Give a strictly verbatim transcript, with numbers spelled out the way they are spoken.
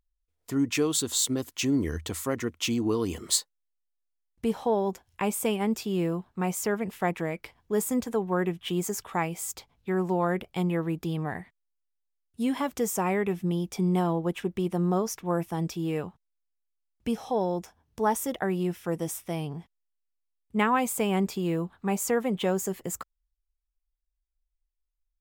through Joseph Smith Junior to Frederick G. Williams. Behold, I say unto you, my servant Frederick, listen to the word of Jesus Christ, your Lord and your Redeemer. You have desired of me to know which would be the most worth unto you. Behold, blessed are you for this thing. Now I say unto you, my servant Joseph is